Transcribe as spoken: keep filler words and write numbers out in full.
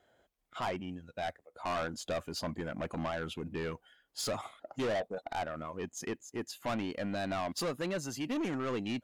hiding in the back of a car and stuff is something that Michael Myers would do. So yeah, I don't know. It's it's it's funny. And then um, so the thing is, is he didn't even really need